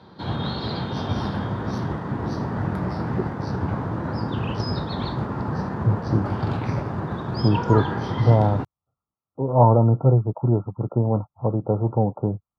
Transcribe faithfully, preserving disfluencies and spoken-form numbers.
Sí, pero, o sea, ahora me parece curioso porque, bueno, ahorita supongo que